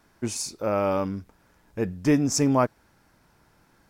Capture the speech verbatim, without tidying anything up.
Um, it didn't seem like